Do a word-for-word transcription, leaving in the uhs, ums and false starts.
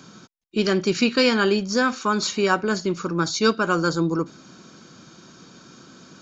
Identifica i analitza fonts fiables d'informació per al desenvolupament.